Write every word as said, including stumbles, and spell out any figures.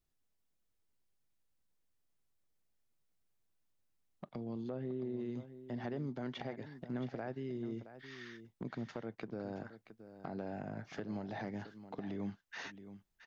والله، يعني حاليا ما بعملش حاجة، إنما في العادي ممكن أتفرج كده على فيلم ولا حاجة كل يوم.